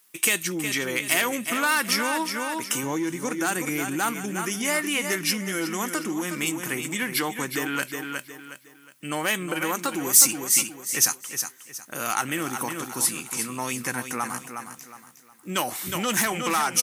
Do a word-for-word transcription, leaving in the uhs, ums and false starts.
Che aggiungere? È un plagio? Perché voglio ricordare che l'album degli Eli è del giugno del novantadue, mentre il videogioco è del, del novembre novantadue. Sì, sì, esatto, esatto. Uh, almeno ricordo così, che non ho internet alla mano. No, non è un plagio.